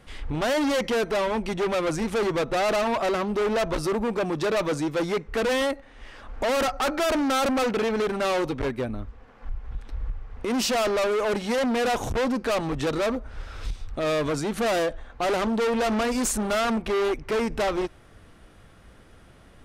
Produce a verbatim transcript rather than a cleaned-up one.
मैं ये कहता हूं कि जो मैं वजीफा ये बता रहा हूं अल्हम्दुलिल्लाह बुजुर्गों का मुजर्रा वजीफा ये करें, और अगर नॉर्मल डिलीवरी ना हो तो फिर कहना इंशाअल्लाह। और ये मेरा खुद का मुजर्रब वजीफा है अल्हम्दुलिल्लाह। मैं इस नाम के कई तावीज़